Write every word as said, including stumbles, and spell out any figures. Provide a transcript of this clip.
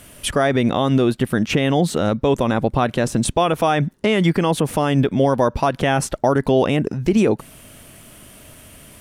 subscribing on those different channels, uh, both on Apple Podcasts and Spotify. And you can also find more of our podcast, article, and video